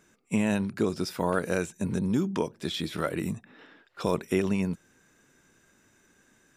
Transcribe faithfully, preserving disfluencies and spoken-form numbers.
and goes as far as in the new book that she's writing called Alien